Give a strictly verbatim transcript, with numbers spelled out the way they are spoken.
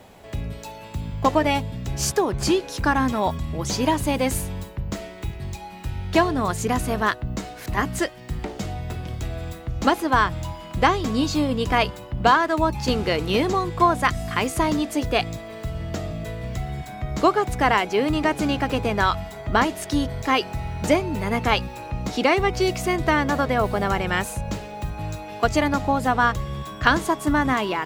ここで市と地域からのお知らせです。今日のお知らせはふたつ。まずはだいにじゅうにかいバードウォッチング入門講座開催について。ごがつからじゅうにがつにかけての毎月いっかい全ななかい平岩地域センターなどで行われます。こちらの講座は観察マナーや